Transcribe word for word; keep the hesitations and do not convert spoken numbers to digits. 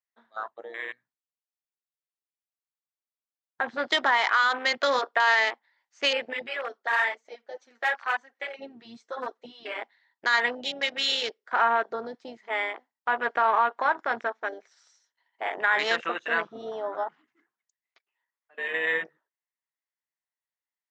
बाप रे! अब सोचो भाई आम में तो होता है, सेब में भी होता है, सेब का छिलका खा सकते हैं लेकिन बीज तो होती ही है। नारंगी में भी खा दोनों चीज़ है। और बताओ और कौन-कौन सा फल है? वही तो नारियल सब सोच तो रहा हूँ। नहीं होगा। अरे!